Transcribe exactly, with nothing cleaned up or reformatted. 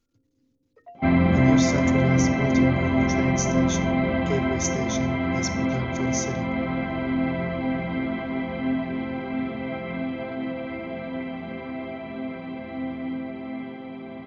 A new Central Mass Multi-Line train station, Gateway Station, has begun for the city.